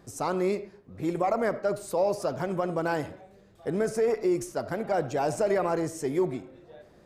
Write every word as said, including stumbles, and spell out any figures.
किसान ने भीलवाड़ा में अब तक सौ सघन वन बनाए हैं। इनमें से एक सघन का जायजा लिया हमारे सहयोगी।